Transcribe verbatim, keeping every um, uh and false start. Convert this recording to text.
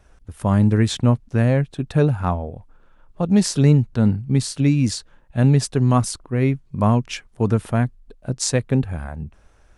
The finder is not there to tell how, but Miss Linton, Miss Lees, and Mister Musgrave vouch for the fact at second hand.